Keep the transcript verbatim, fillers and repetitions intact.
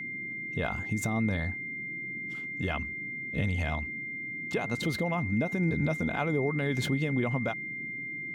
Yeah, he's on there. Yeah. Anyhow. Yeah, that's what's going on. Nothing nothing out of the ordinary this weekend. We don't have back